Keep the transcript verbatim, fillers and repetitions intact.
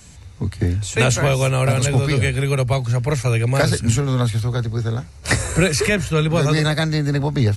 Okay. Να σου πω εγώ ένα ωραίο ανέκδοτο και γρήγορο που άκουσα πρόσφατα και μάλιστα. Μισό λεπτό να σκεφτώ κάτι που ήθελα. Σκέψου το λοιπόν. Δεν θα... να κάνει την εκπομπή.